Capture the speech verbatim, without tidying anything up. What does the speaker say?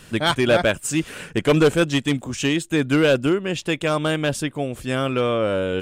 d'écouter la partie. Et comme de fait, j'ai été me coucher. C'était deux à deux, mais j'étais quand même assez confiant, là. Euh,